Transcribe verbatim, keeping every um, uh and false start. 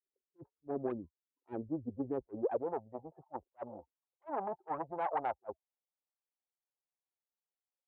take small money and do the business for you. At the end of the day, these people will scam you. When you meet original owners like